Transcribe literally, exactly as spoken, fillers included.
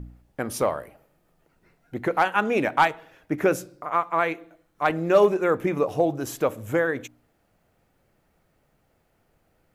am sorry. Because I, I mean it. I because I, I I know that there are people that hold this stuff very